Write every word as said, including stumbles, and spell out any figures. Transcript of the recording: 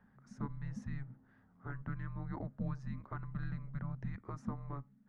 Submissive, antonym हो गया opposing, unwilling विरोधी, असम्मत।